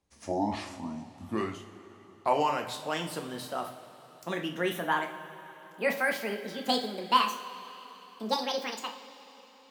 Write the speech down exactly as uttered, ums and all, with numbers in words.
forcefully, because I want to explain some of this stuff. I'm going to be brief about it. Your first fruit is you taking the best and getting ready for an expected